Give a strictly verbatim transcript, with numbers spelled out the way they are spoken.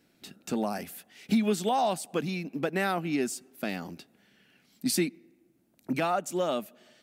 t- to life. He was lost, but he but now he is found. You see, God's love